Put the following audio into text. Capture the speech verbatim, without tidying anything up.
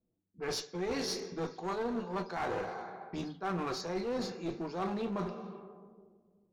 Després decoren la cara, pintant les celles i posant-li maquillatge.